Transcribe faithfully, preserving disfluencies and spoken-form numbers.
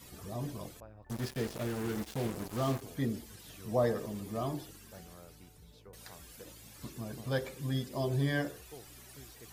ground. Well, in this case I already soldered the ground pin wire on the ground. Put my black lead on here.